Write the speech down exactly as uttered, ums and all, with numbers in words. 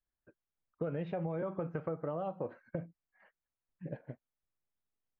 Pô, nem chamou eu quando você foi pra lá, pô?